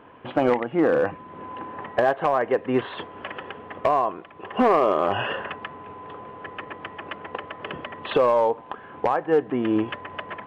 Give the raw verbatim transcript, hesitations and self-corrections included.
this thing over here, and that's how I get these. Um, huh. So, well, I did the